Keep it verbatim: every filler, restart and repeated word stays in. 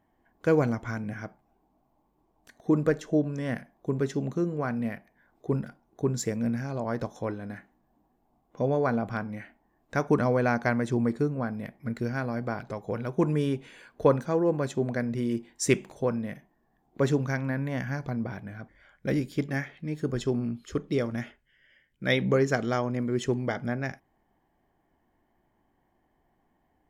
ก็วันละพันนะครับคุณประชุมเนี่ยคุณประชุมครึ่งวันเนี่ยคุณคุณเสียเงินห้าร้อยต่อคนแล้วนะเพราะว่าวันละพันเนี่ยถ้าคุณเอาเวลาการประชุมไปครึ่งวันเนี่ยมันคือห้าร้อยบาทต่อคนแล้วคุณมีคนเข้าร่วมประชุมกันทีสิบคนเนี่ยประชุมครั้งนั้นเนี่ย ห้าพัน บาทนะครับแล้วอย่าคิดนะนี่คือประชุมชุดเดียวนะในบริษัทเราเนี่ยประชุมแบบนั้นน่ะ